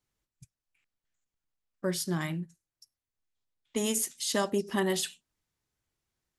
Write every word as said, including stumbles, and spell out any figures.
Verse nine. These shall be punished